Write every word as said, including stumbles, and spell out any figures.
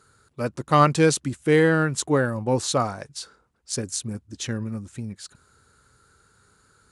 "Let the contest be fair and square on both sides," said Smith, the chairman of the Phoenix.